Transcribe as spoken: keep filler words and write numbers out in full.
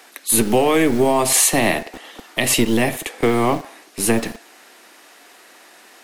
The boy was sad as he left her that